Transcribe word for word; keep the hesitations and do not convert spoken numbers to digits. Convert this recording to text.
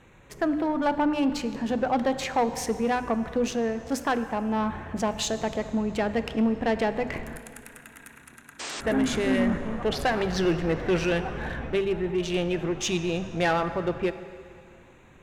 Jestem tu dla pamięci, żeby oddać hołd Sybirakom, którzy zostali tam na zawsze, tak jak mój dziadek i mój pradziadek. Chcemy się tożsamić z ludźmi, którzy byli wywiezieni, wrócili. Miałam pod opieką